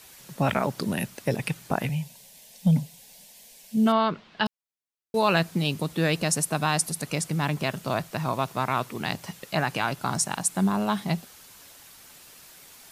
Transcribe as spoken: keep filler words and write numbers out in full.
varautuneet eläkepäiviin? Anu. No äh, puolet niin kuin työikäisestä väestöstä keskimäärin kertoo, että he ovat varautuneet eläkeaikaan säästämällä. Et